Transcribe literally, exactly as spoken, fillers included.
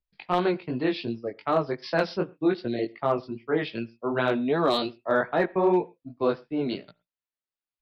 Common conditions that cause excessive glutamate concentrations around neurons are hypoglycemia.